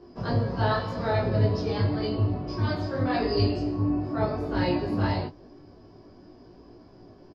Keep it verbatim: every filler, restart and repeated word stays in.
on the flats where I'm going to gently transfer my weight from side to side.